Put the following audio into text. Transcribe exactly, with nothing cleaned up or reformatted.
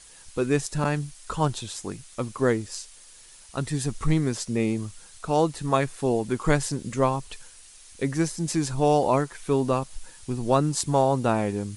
but this time consciously of grace. Unto supremest name, called to my full, the crescent dropped, existence's whole arc filled up with one small diadem,